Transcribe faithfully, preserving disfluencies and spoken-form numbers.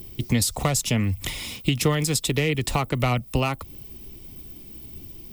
Weakness question. He joins us today to talk about Black